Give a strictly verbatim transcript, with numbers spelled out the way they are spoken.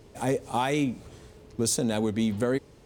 I, I listen, I would be very